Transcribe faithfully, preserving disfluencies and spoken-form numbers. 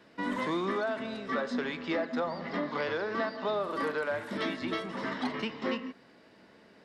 Tout arrive à celui qui attend près de la porte de la cuisine. Tic tic.